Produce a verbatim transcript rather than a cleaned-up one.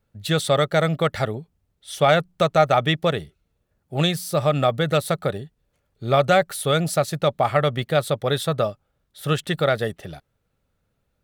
ରାଜ୍ୟ ସରକାରଙ୍କଠାରୁ ସ୍ୱାୟତ୍ତତା ଦାବି ପରେ ଉଣେଇଶ ଶହ ନବେ ଦଶକରେ ଲଦାଖ୍ ସ୍ୱୟଂଶାସିତ ପାହାଡ଼ ବିକାଶ ପରିଷଦ ସୃଷ୍ଟି କରାଯାଇଥିଲା ।